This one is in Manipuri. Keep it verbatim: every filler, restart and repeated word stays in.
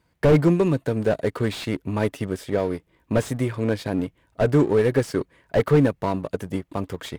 ꯀꯩꯒꯨꯝꯕ ꯃꯇꯝꯗ ꯑꯩꯈꯣꯏꯁꯤ ꯃꯥꯏꯊꯤꯕꯁꯨ ꯌꯥꯎꯏ, ꯃꯁꯤꯗꯤ ꯍꯧꯅꯁꯥꯅꯤ꯫ ꯑꯗꯨ ꯑꯣꯏꯔꯒꯁꯨ ꯑꯩꯈꯣꯏꯅ ꯄꯥꯝꯕ ꯑꯗꯨꯗꯤ ꯄꯥꯡꯊꯣꯛꯁꯤ꯫